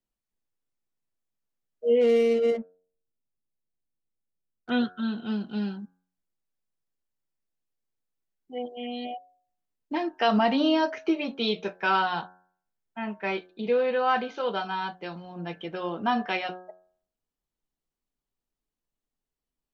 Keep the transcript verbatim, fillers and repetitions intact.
ええ、うんうんうんうん。ええ、なんかマリンアクティビティとか、なんかいろいろありそうだなって思うんだけど、なんかやっ、